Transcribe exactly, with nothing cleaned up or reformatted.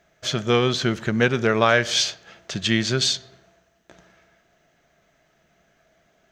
of those who've committed their lives to Jesus.